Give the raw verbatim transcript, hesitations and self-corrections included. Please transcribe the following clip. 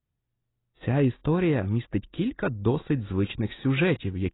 Ця історія містить кілька досить звичних сюжетів, які